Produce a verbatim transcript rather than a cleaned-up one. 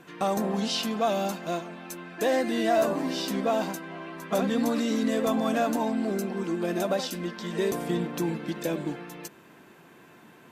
I wish you were, baby, I wish you were. Bambi muline bamona mu mungulu bana bashimikile fintu mpitabo.